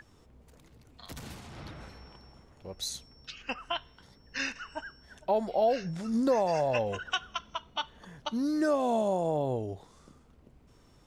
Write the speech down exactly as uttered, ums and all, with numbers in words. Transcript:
Whoops. Oh, oh, no! No!